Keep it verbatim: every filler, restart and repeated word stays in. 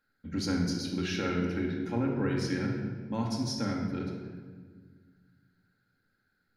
The presenters for the show included Colin Brazier, Martin Stanford,